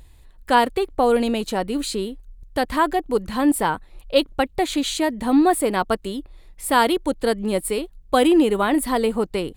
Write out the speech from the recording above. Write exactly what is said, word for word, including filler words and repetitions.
कार्तिक पौर्णिमेच्या दिवशी, तथागत बुद्धांचा एक पट्टशिष्य धम्म सेनापती सारिपुत्रज्ञचे परिनिर्वाण झाले होते.